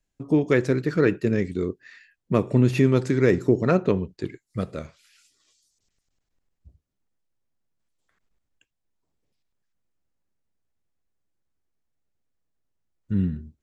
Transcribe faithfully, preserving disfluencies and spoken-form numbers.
公開されてから行ってないけど、まあ、この週末ぐらい行こうかなと思ってる、また。うん。